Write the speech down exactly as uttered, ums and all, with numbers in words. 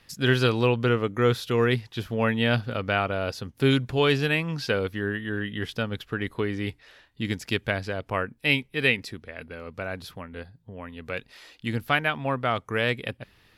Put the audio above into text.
There's a little bit of a gross story, just warn you, about uh, some food poisoning. So if your your your stomach's pretty queasy, you can skip past that part. Ain't It ain't too bad, though, but I just wanted to warn you. But you can find out more about Greg at